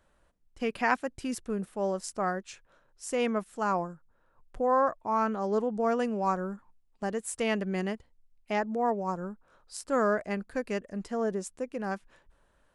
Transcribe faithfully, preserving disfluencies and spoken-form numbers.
Take half a teaspoonful of starch, same of flour. Pour on a little boiling water, let it stand a minute, add more water, stir and cook it until it is thick enough